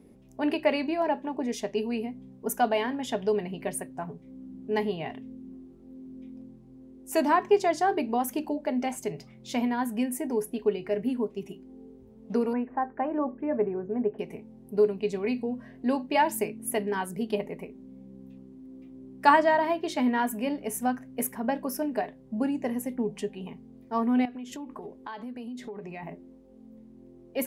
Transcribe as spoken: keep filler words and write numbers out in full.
उनके करीबी और अपनों को जो क्षति हुई है उसका बयान मैं शब्दों में नहीं कर सकता हूं। नहीं यार। सिद्धार्थ की चर्चा बिग बॉस की को कंटेस्टेंट शहनाज गिल से दोस्ती को लेकर भी होती थी। दोनों एक साथ कई लोकप्रिय वीडियोस में दिखे थे। दोनों की जोड़ी को लोग प्यार से सिदनाज भी कहते थे। कहा जा रहा है कि शहनाज गिल इस वक्त इस खबर को सुनकर बुरी तरह से टूट चुकी हैं और उन्होंने अपनी शूट को आधे पे ही छोड़ दिया है। इस